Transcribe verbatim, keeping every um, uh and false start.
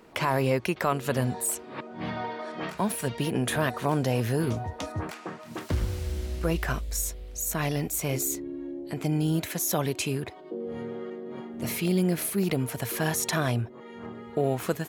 Karaoke confidence. Off the beaten track rendezvous. Breakups, silences, and the need for solitude. The feeling of freedom for the first time, or for the